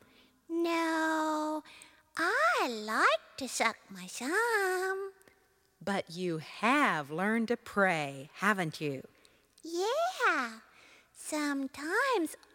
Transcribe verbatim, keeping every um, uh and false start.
No, I like to suck my thumb. But you have learned to pray, haven't you? Yeah. Sometimes